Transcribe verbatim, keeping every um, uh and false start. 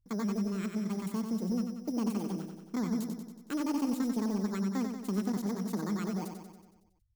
الله نهى عن غير فاتن فيهن إلا دخل الجنة. رواه مسلم. عن عبادة بن الصامت رضي الله عنه قال: سمعت رسول الله صلى الله عليه وسلم